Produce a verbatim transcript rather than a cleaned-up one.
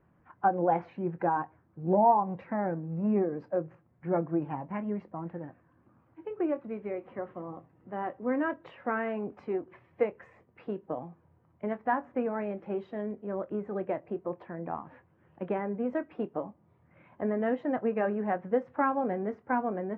unless you've got long-term years of drug rehab. How do you respond to that? I think we have to be very careful that we're not trying to fix people. And if that's the orientation, you'll easily get people turned off. Again, these are people. And the notion that we go, you have this problem and this problem and this